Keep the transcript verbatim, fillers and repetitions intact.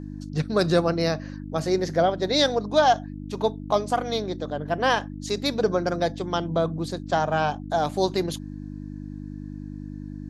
zaman-zamannya masa ini segala macam. Jadi yang menurut gue cukup concerning gitu kan, karena City benar-benar nggak cuman bagus secara uh, full team